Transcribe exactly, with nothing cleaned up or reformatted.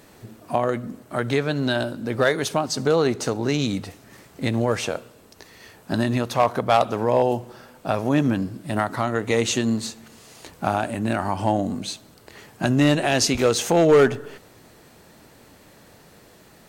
are, are given the, the great responsibility to lead in worship. And then he'll talk about the role of women in our congregations uh, and in our homes. And then as he goes forward,